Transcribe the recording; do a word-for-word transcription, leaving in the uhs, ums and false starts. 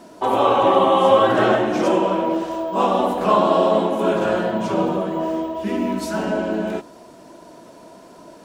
God and joy, of comfort and joy, He said.